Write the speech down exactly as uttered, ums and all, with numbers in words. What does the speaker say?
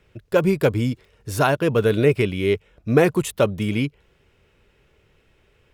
کبھی کبھی ذائقے بدلنے کے لیے میں کچھ تبدیلی